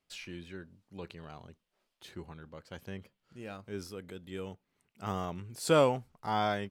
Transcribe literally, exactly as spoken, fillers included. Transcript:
shoes, you're looking around like two hundred bucks, I think. Yeah. Is a good deal. Um, so I